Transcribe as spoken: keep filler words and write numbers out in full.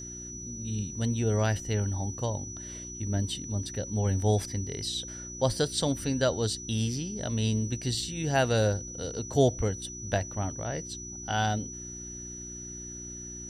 you, when you arrived here in Hong Kong, you mentioned you want to get more involved in this. Was that something that was easy? I mean, because you have a, a corporate background, right? Um,